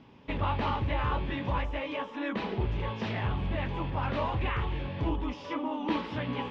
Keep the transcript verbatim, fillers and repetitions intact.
Попался, отбивайся, если будет чем. Смерть у порога, будущему лучше не